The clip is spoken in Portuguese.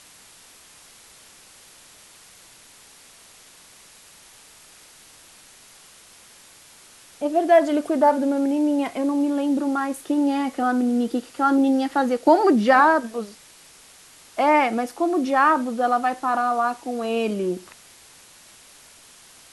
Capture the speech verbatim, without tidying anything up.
É verdade, ele cuidava de uma menininha. Eu não me lembro mais quem é aquela menininha. O que que aquela menininha fazia? Como diabos? É, mas como diabos ela vai parar lá com ele?